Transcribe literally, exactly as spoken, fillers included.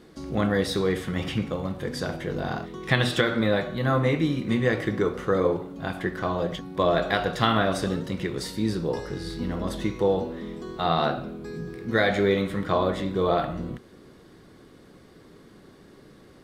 one race away from making the Olympics after that. It kind of struck me like, you know, maybe maybe I could go pro after college. But at the time, I also didn't think it was feasible because, you know, most people uh, graduating from college, you go out and